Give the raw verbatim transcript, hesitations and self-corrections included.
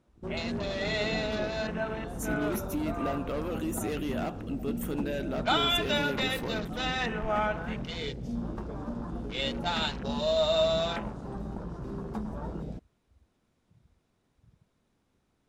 Sie löst die Landovery-Serie ab und wird von der Ludlow-Serie gefolgt.